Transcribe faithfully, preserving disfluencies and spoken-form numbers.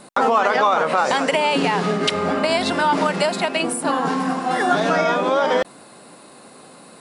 Agora, agora, vai. Andréia, um beijo, meu amor. Deus te abençoe.